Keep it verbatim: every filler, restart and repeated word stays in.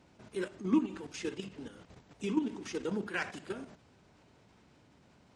è l'unica opció digna i l'unica opció democràtica